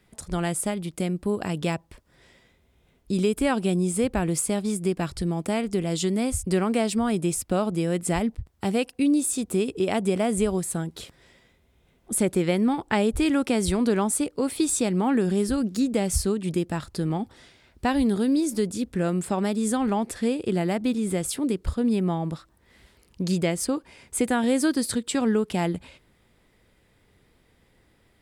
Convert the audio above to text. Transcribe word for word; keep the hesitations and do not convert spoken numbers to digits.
dans la salle du Tempo à Gap. Il était organisé par le service départemental de la jeunesse, de l'engagement et des sports des Hautes-Alpes avec Unicité et Adela zéro cinq. Cet événement a été l'occasion de lancer officiellement le réseau Guidasso du département par une remise de diplôme formalisant l'entrée et la labellisation des premiers membres. Guidasso, c'est un réseau de structures locales